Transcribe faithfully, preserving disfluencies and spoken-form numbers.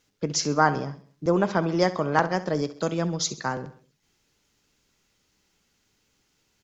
Pensilvania, de una familia con larga trayectoria musical.